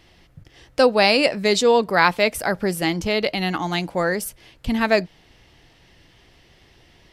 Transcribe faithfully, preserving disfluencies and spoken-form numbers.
The way visual graphics are presented in an online course can have a